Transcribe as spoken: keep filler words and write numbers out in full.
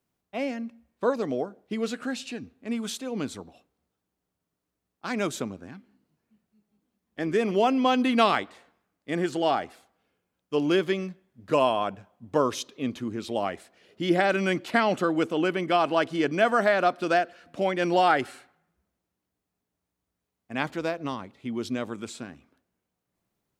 And furthermore, he was a Christian, and he was still miserable. I know some of them. And then one Monday night in his life, the living God burst into his life. He had an encounter with the living God like he had never had up to that point in life. And after that night, he was never the same.